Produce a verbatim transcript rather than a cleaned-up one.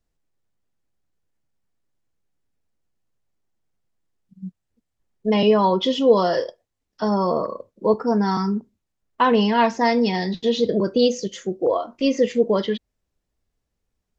没有，就是我，呃，我可能二零二三年，这是我第一次出国，第一次出国就是